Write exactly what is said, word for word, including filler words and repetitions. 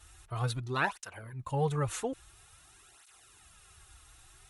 Her husband laughed at her and called her a fool.